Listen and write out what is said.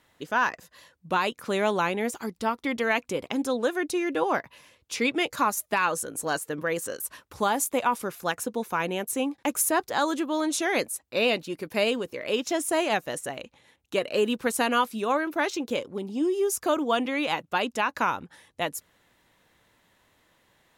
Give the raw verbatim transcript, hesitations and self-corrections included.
Byte Clear aligners are doctor-directed and delivered to your door. Treatment costs thousands less than braces. Plus, they offer flexible financing, accept eligible insurance, and you can pay with your H S A F S A. Get eighty percent off your impression kit when you use code WONDERY at Byte dot com. That's